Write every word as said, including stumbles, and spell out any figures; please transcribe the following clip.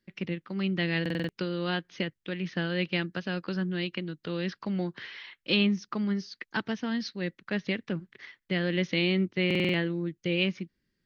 querer como indagar de todo ha- se ha actualizado, de que han pasado cosas nuevas y que no todo es como en, como en su- ha pasado en su época, ¿cierto? De adolescente, adultez y